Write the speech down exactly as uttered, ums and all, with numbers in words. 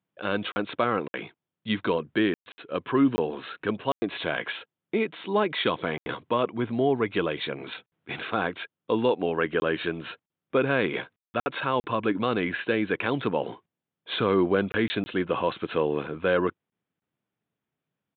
and transparently. You've got bids, approvals, compliance checks. It's like shopping, but with more regulations. In fact, a lot more regulations. But hey, that's how public money stays accountable. So when patients leave the hospital, they're